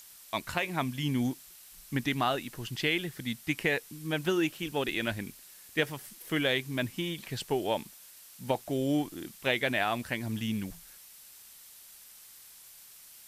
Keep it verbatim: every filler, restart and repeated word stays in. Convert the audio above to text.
omkring ham lige nu, men det er meget i potentiale, fordi det kan, man ved ikke helt, hvor det ender hen. Derfor føler jeg ikke, at man helt kan spå om, hvor gode brikkerne er omkring ham lige nu.